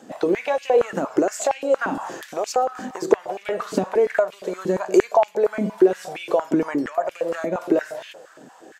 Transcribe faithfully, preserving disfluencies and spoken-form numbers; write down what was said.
तुम्हें क्या चाहिए था, प्लस चाहिए था। नो साहब, इस कॉम्प्लीमेंट को सेपरेट कर दो तो ये हो जाएगा A complement plus B complement, dot बन जाएगा प्लस